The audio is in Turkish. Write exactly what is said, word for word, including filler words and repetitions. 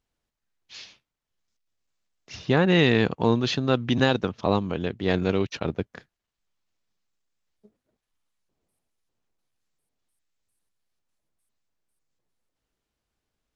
Yani onun dışında binerdim falan böyle bir yerlere uçardık.